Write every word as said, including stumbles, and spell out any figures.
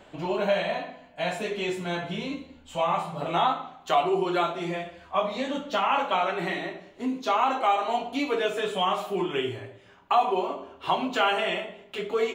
कमजोर है ऐसे केस में भी श्वास भरना चालू हो जाती है। अब ये जो चार कारण हैं, इन चार कारणों की वजह से श्वास फूल रही है। अब हम चाहें कि कोई